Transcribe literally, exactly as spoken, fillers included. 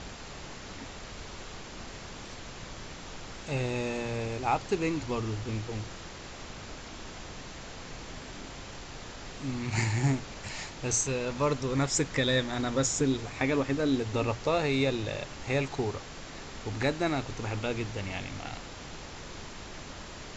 آه لعبت بينج برضو، بينج بونج. مم. بس برضو نفس الكلام، انا بس الحاجة الوحيدة اللي اتدربتها هي ال... هي الكورة، وبجد انا كنت بحبها جدا يعني. ما